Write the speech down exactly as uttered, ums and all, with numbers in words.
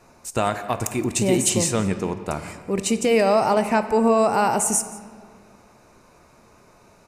vztah a taky určitě Jasně. i číselně to odtáh. Určitě jo, ale chápu ho a asi